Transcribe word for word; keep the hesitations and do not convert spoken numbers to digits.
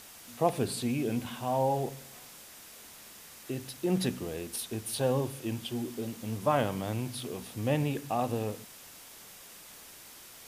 prophecy and how it integrates itself into an environment of many other